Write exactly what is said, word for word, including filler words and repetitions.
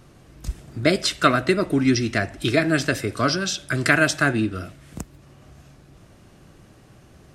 Veig que la teva curiositat i ganes de fer coses encara està viva.